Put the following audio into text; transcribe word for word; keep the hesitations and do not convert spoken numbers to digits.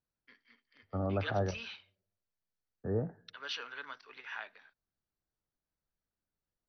انا اقول لك حاجه. إجابتي ايه؟ يا باشا من غير ما تقولي حاجة،